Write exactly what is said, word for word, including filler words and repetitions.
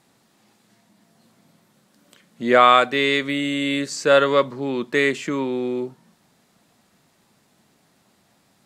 या देवी सर्वभूतेषु